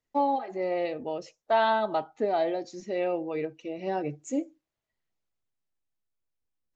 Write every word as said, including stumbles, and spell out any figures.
어 이제 뭐 "식당, 마트 알려주세요." 뭐 이렇게 해야겠지?